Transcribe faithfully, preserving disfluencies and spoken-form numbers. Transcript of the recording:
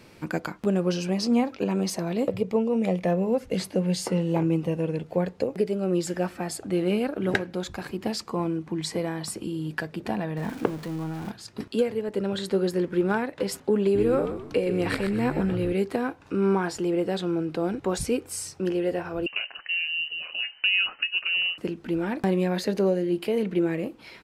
caca. Bueno, pues os voy a enseñar la mesa, ¿vale? Aquí pongo mi altavoz, esto es el ambientador del cuarto. Aquí tengo mis gafas de ver, luego dos cajitas con pulseras y caquita, la verdad, no tengo nada más. Y arriba tenemos esto que es del Primar, es un libro, eh, mi agenda, una libreta, más libretas un montón, posits, mi libreta favorita del Primar. Madre mía, va a ser todo del Ikea del Primar, ¿eh?